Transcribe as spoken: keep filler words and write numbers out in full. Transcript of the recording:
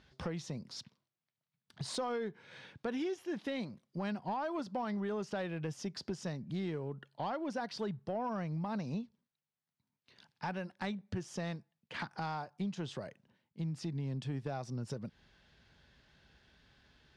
precincts. So, but here's the thing. When I was buying real estate at a six percent yield, I was actually borrowing money at an eight percent uh, interest rate in Sydney in two thousand seven.